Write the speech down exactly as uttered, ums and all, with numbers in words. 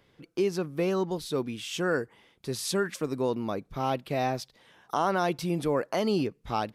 is available, so be sure to search for the Golden Mike Podcast on iTunes or any podcast